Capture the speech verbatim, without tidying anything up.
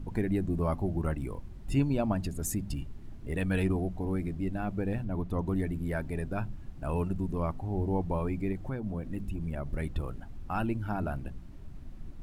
ũkĩrĩria thutha wa kũgurario. Timu ya Manchester City ĩremereirwo gũkorwo ĩgĩthiĩ na mbere na gũtongoria ligi ya Ngeretha na ũũ nĩ thutha wa kũhũrwo bao igĩrĩ kwa ĩmwe nĩ timu ya Brighton. Erling Haaland